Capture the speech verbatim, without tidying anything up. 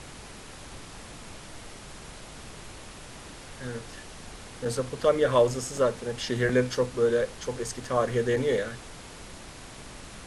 Evet. Mezopotamya havzası zaten hep şehirleri çok böyle çok eski tarihe dayanıyor ya.